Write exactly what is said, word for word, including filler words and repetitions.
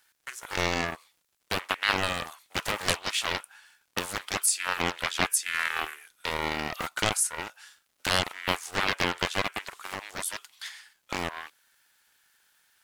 Exact. Pe mătările ușă, văd toți angajații acasă, dar nevoia de angajare, pentru că am văzut